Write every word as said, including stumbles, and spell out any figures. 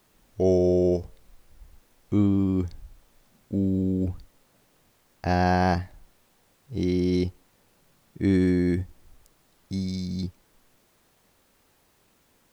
O, U, O, Ä, E, Ö, I.